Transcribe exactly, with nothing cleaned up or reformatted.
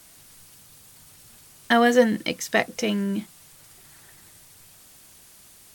I wasn't expecting